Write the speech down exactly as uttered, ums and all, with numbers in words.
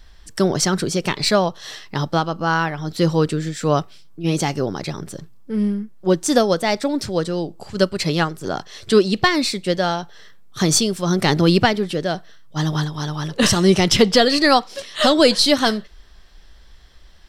跟我相处一些感受，然后巴拉巴拉，然后最后就是说你愿意嫁给我吗这样子。嗯，我记得我在中途我就哭得不成样子了，就一半是觉得很幸福很感动，一半就是觉得完了完了完了完了，不想那预感成真了，是那种很委屈很